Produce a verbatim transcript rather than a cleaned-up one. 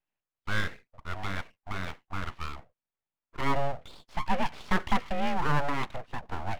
Might, might, might have been. Um, so is it simpler for you or American football?